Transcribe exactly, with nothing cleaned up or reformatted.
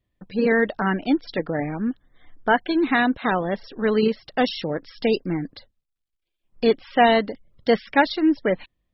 appeared on Instagram, Buckingham Palace released a short statement. It said, "Discussions with